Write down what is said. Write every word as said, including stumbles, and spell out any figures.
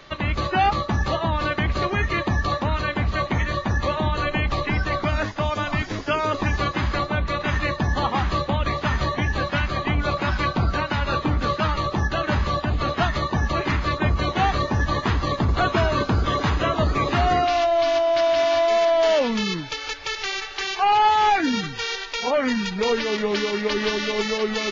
Oj, oj, oj, oj, oj, oj, oj, oj, oj, oj.